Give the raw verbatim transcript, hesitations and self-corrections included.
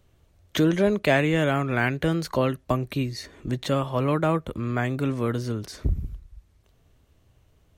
Children carry around lanterns called punkies, which are hollowed-out mangel wurzels.